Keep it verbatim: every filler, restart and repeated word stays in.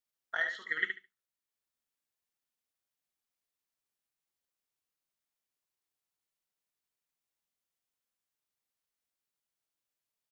a eso que ahorita.